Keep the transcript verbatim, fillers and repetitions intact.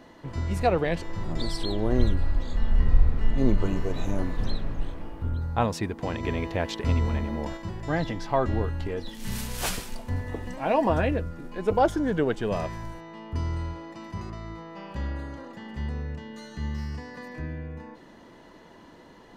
He's got a ranch. Oh, Mister Wayne. Anybody but him. I don't see the point in getting attached to anyone anymore. Ranching's hard work, kid. I don't mind. It's a blessing to do what you love.